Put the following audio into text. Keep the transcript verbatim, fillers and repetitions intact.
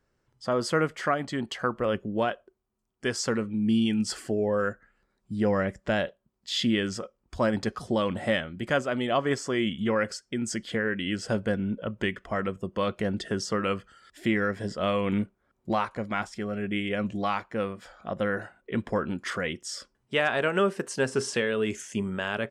So I was sort of trying to interpret like what this sort of means for Yorick that she is planning to clone him. Because, I mean, obviously Yorick's insecurities have been a big part of the book, and his sort of fear of his own lack of masculinity and lack of other important traits. Yeah, I don't know if it's necessarily thematic